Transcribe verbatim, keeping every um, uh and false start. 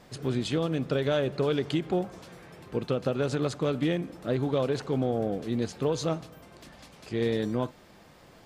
Disposición, entrega de todo el equipo por tratar de hacer las cosas bien. Hay jugadores como Inestrosa que no